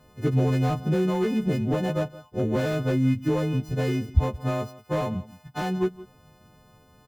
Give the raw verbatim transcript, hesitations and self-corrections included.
good morning, afternoon or evening, whenever or wherever you join today's podcast from. And with